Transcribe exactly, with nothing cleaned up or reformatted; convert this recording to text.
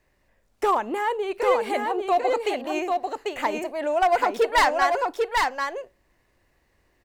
ก่อนหน้านี้ก็เห็นทำตัวปกติดีใครจะไปรู้ล่ะว่าเขาคิดแบบนั้นเขาคิดแบบนั้น